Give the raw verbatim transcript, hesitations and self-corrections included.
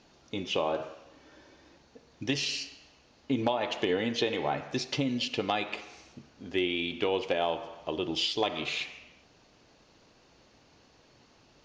inside. This, in my experience anyway, this tends to make the doors valve a little sluggish.